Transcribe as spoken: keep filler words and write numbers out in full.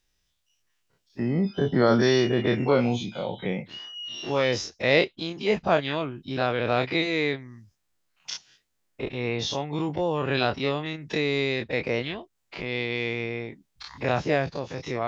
Sí, festival de, de qué tipo de música, ok. Pues es indie español y la verdad que mm, eh, son grupos relativamente pequeños que gracias a estos festivales